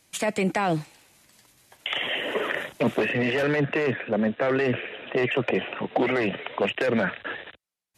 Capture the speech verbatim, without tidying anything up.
este atentado? No, pues inicialmente lamentable hecho que ocurre y consterna